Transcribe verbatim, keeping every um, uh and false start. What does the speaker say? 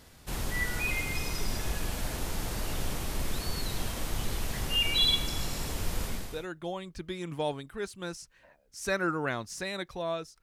that are going to be involving Christmas, centered around Santa Claus.